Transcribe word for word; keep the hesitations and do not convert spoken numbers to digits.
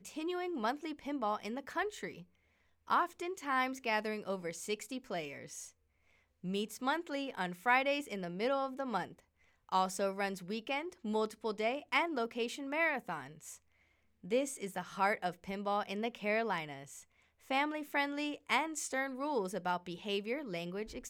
continuing monthly pinball in the country, oftentimes gathering over sixty players. Meets monthly on Fridays in the middle of the month. Also runs weekend, multiple day, and location marathons. This is the heart of pinball in the Carolinas. Family-friendly and stern rules about behavior, language, et cetera